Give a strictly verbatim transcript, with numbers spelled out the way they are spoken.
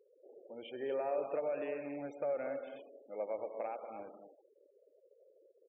Quando eu cheguei lá, eu trabalhei num restaurante, eu lavava prato, mas